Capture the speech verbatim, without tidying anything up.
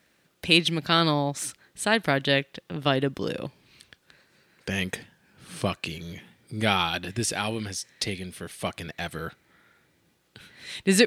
Paige McConnell's side project, Vita Blue. Thank fucking God. This album has taken for fucking ever. Does it